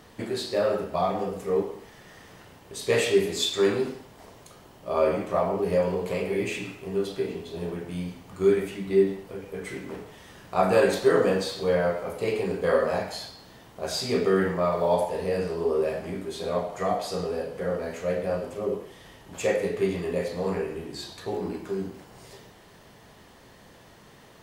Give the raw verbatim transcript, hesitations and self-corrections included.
Mucus down at the bottom of the throat, especially if it's stringy, uh, you probably have a little canker issue in those pigeons, and it would be good if you did a, a treatment. I've done experiments where I've taken the Baramax. I see a bird in my loft that has a little of that mucus, and I'll drop some of that Baramax right down the throat and check that pigeon the next morning, and it is totally clean.